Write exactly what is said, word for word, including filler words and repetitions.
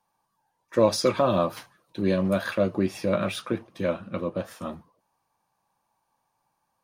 Dros yr haf, dwi am ddechrau gweithio ar sgriptiau efo Bethan.